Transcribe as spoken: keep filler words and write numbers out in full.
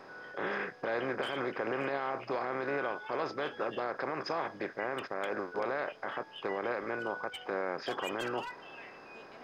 لان دخل بيكلمني: يا عبدو عامل ايه؟ خلاص بقيت بقى كمان صاحبي، فاهم؟ فالولاء اخدت ولاء منه، اخدت ثقة منه.